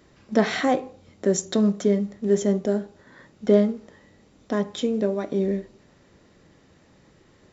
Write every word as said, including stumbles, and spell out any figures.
the height the 中间 the center then touching the white area